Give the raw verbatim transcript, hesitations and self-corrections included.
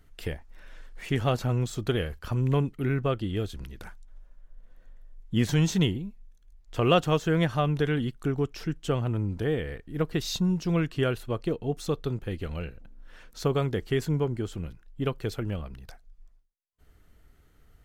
이렇게 휘하 장수들의 갑론을박이 이어집니다. 이순신이 전라좌수영의 함대를 이끌고 출정하는데 이렇게 신중을 기할 수밖에 없었던 배경을 서강대 계승범 교수는 이렇게 설명합니다.